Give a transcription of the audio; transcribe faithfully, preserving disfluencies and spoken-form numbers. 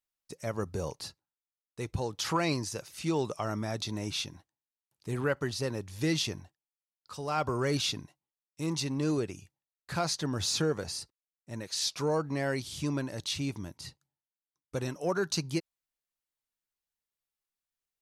ever built. They pulled trains that fueled our imagination. They represented vision, collaboration, ingenuity, customer service, and extraordinary human achievement. But in order to get